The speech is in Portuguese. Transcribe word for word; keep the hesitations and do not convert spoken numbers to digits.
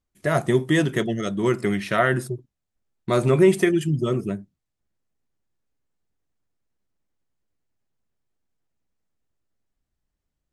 Ah, tem o Pedro, que é bom jogador, tem o Richarlison, mas não que a gente teve nos últimos anos, né?